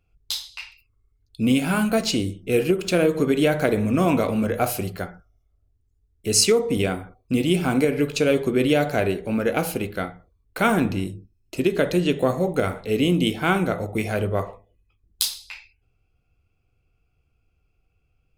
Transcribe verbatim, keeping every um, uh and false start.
Nihanga ki eriri kukirayo kuba eryakare munonga omuri Afrika? Ethiopia niryo ihanga eriri kukirayo kuba eryakare omuri Afrika kandi tirikategekwahoga erindi ihanga okwiharibaho.